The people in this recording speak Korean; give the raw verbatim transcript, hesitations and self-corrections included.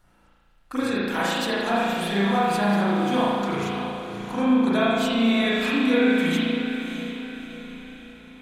그래서 다시 재판해 주세요가 비싼 사람이죠. 그렇죠. 그럼 그 당시에 판결을 뒤집